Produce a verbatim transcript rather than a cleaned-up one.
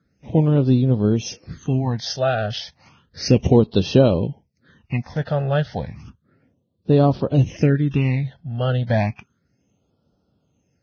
corner of the universe forward slash support the show and click on LifeWave. They offer a thirty day money back